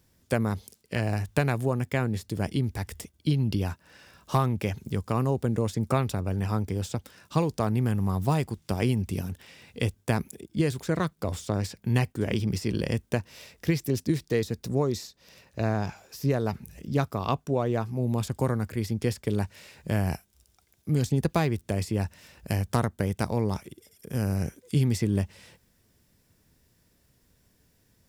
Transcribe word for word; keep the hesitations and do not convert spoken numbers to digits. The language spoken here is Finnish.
tämä ää, tänä vuonna käynnistyvä Impact India-hanke, joka on Open Doorsin kansainvälinen hanke, jossa halutaan nimenomaan vaikuttaa Intiaan, että Jeesuksen rakkaus saisi näkyä ihmisille, että kristilliset yhteisöt vois ää, siellä jakaa apua ja muun muassa koronakriisin keskellä ää, myös niitä päivittäisiä ää, tarpeita olla ää, ihmisille